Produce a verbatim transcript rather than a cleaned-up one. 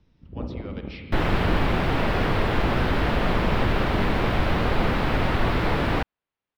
Once you have achieved...